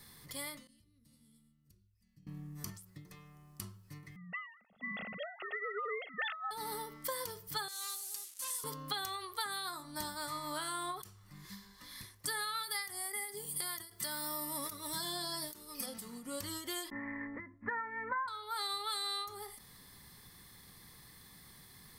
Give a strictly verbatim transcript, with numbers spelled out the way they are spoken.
Can